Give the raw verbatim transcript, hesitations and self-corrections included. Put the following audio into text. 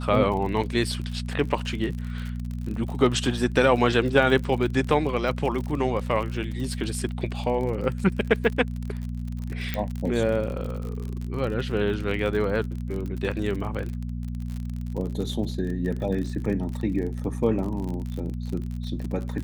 euh, en anglais sous-titré portugais. Du coup, comme je te disais tout à l'heure, moi j'aime bien aller pour me détendre. Là, pour le coup, non, va falloir que je le lise, que j'essaie de comprendre. Non, Mais euh, voilà, je vais, je vais regarder ouais, le, le dernier Marvel. De toute façon, c'est y a pas, c'est pas une intrigue fofolle, hein. Ça, ça, ça peut pas être très